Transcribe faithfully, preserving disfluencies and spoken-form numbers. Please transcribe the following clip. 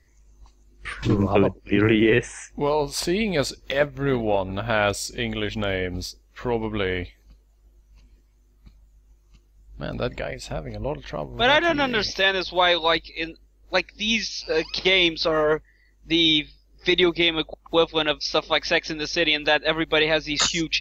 Probably yes. Well, seeing as everyone has English names, probably. Man, that guy is having a lot of trouble. But I don't name. understand is why, like in like these uh, games are the video game equivalent of stuff like Sex in the City, and that everybody has these huge